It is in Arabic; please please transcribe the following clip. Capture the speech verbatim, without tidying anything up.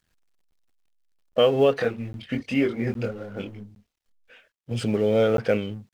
هو كان في كتير جدا يعني. موسم الأولاني ده كان